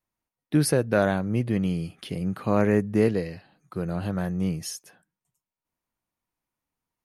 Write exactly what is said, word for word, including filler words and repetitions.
دوست دارم میدونی که این کار دله، گناه من نیست.